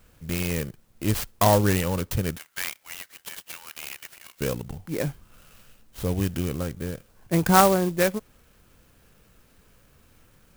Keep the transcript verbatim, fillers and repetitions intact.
then it's already on a tentative date where you can just join in if you're available. Yeah. So we'll do it like that. And Colin definitely